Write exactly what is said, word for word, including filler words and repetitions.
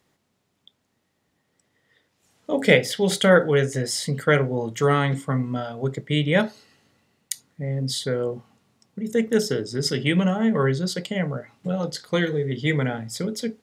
Okay, so we'll start with this incredible drawing from uh, Wikipedia. And so, what do you think this is? Is this a human eye or is this a camera? Well, it's clearly the human eye. So it's a